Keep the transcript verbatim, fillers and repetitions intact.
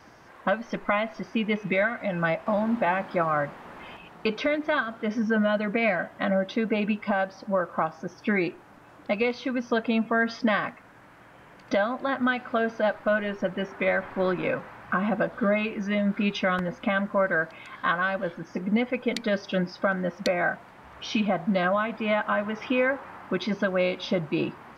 I was surprised to see this bear in my own backyard. It turns out this is a mother bear, and her two baby cubs were across the street. I guess she was looking for a snack. Don't let my close-up photos of this bear fool you. I have a great zoom feature on this camcorder, and I was a significant distance from this bear. She had no idea I was here, which is the way it should be.